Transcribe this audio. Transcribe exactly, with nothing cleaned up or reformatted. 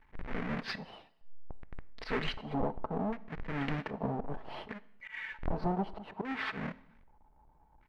Soll ich dich rocken mit dem Lied Ohrchen? Oder soll ich dich rufen